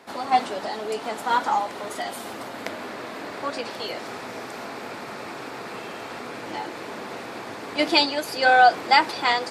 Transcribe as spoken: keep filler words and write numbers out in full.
four hundred, and we can start our process. Put it here. Now, you can use your left hand